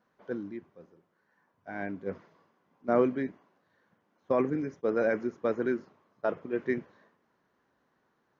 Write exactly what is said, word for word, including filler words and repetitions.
octal leaf puzzle. And uh, now we'll be solving this puzzle, as this puzzle is circulating